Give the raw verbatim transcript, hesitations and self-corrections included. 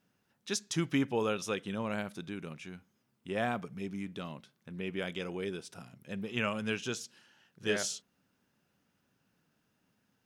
Just two people that it's like, you know what I have to do, don't you? Yeah, but maybe you don't, and maybe I get away this time. And you know, and there's just this